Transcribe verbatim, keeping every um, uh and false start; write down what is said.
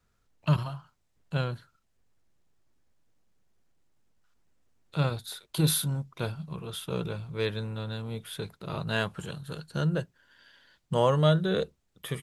Aha. Evet. Evet. Kesinlikle. Orası öyle. Verinin önemi yüksek. Daha ne yapacaksın zaten de. Normalde